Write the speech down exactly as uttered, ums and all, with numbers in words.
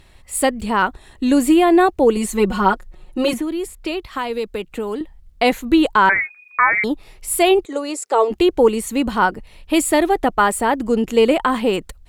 सध्या Louisiana police विभाग, Missouri state highway petrol, FBI आणि सेंट लुईस काउंटी पोलीस विभाग हे सर्व तपासात गुंतलेले आहेत.